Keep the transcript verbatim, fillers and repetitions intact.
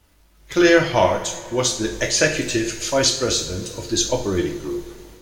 Clare Hart was the executive vice president of this operating group.